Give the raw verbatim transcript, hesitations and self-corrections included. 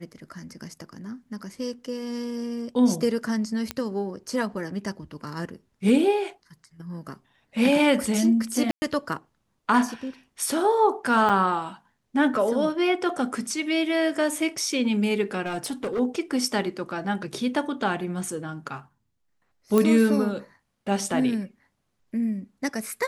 れてる感じがしたかな。なんか整形うん。してる感じの人をちらほら見たことがある。えそっちの方が。ー、なんかえー、口、全然。唇とか、あ、唇、そうか。なんか欧そう。米とか唇がセクシーに見えるからちょっと大きくしたりとかなんか聞いたことあります。なんかボリそうそう。ューム出したり。うん。うん。なんかスタ